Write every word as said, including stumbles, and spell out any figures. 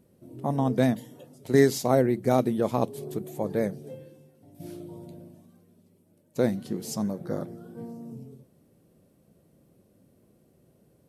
Honor them. Place high regard in your heart to, for them. Thank you, Son of God.